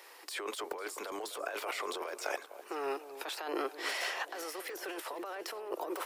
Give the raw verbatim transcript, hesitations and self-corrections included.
zu bolzen, da musst du einfach schon soweit sein. Hm, verstanden. Also so viel zu den Vorbereitungen. Und